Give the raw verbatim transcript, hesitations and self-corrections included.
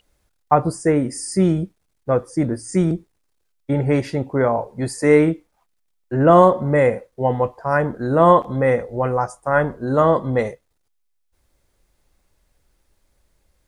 how to say si, not si, the si in Haitian Creole. You say l'an mais one more time, l'an mais one last time, l'an mais.